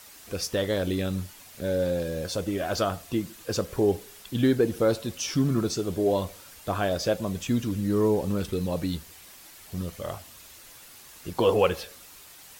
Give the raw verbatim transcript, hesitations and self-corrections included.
der stacker jeg læren. Øh, så det er altså, det, altså på, i løbet af de første tyve minutter sidder ved bordet, der har jeg sat mig med tyve tusind euro, og nu har jeg slået mig op i et hundrede og fyrre. Det er gået hurtigt.